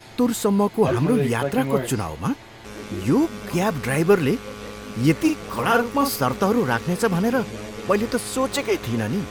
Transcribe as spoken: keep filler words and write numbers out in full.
चित्तुरसम्मको हाम्रो यात्राको चुनावमा यो क्याब ड्राइभरले यति कडा रूपमा सर्तहरू राख्नेछ भनेर मैले त सोचेकै थिइनँ नि।